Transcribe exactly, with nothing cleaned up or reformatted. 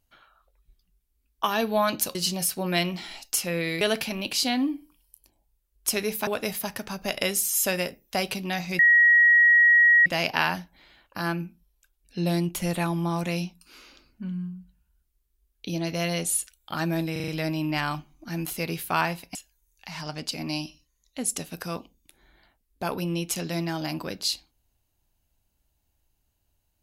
I want Indigenous women to feel a connection to their, what their whakapapa is, so that they can know who they are. Um, learn te reo Māori. Mm. You know, that is, I'm only learning now. I'm thirty-five. It's a hell of a journey. It's difficult, but we need to learn our language.